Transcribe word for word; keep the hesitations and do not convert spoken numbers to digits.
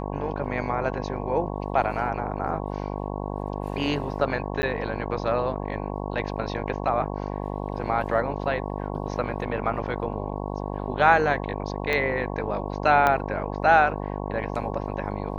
nunca me llamaba la atención WoW, para nada, nada, nada. Y justamente el año pasado, en la expansión que estaba, que se llamaba Dragonflight, justamente mi hermano fue como, jugala, que no sé qué, te va a gustar, te va a gustar, mira que estamos bastantes amigos